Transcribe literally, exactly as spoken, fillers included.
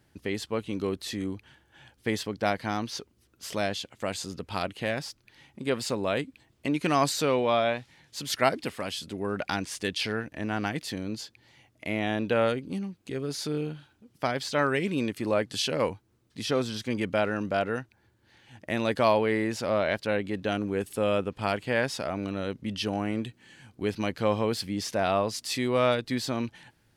Facebook, you can go to facebook.com slash Fresh is the podcast and give us a like. And you can also uh, subscribe to Fresh is the Word on Stitcher and on iTunes. And, uh, you know, give us a five-star rating if you like the show. These shows are just going to get better and better. And like always, uh, after I get done with uh, the podcast, I'm going to be joined with my co-host, V Styles, to uh, do some